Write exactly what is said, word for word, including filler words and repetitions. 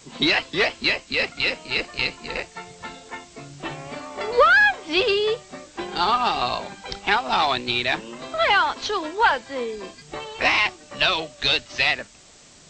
Yeah, yeah, yeah, yeah, yeah, yeah, yeah, yeah. Wazzy! Oh, hello, Anita. I aren't sure, Wazzy. That no good Santa.